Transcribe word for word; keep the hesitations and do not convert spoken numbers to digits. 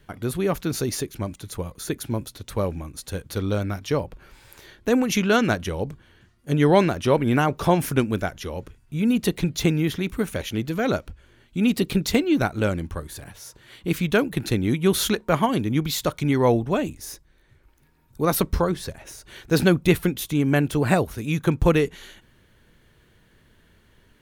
As we often say, six months to twelve, six months to twelve months to, to learn that job. Then once you learn that job and you're on that job and you're now confident with that job, you need to continuously professionally develop. You need to continue that learning process. If you don't continue, you'll slip behind and you'll be stuck in your old ways. Well, that's a process. There's no difference to your mental health that you can put it